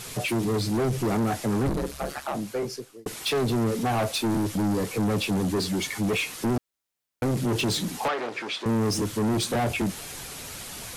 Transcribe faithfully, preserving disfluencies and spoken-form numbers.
was lengthy. I'm not going to read it, but I'm basically changing it now to the uh, Convention and Visitors Commission. Which is quite interesting is that the new statute